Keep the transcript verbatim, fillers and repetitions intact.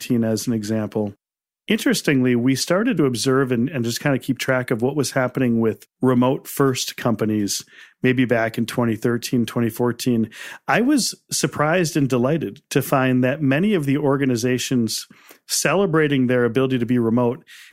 Tina, as an example. Interestingly, we started to observe and, and just kind of keep track of what was happening with remote first companies, maybe back in twenty thirteen, twenty fourteen. I was surprised and delighted to find that many of the organizations celebrating their ability to be remote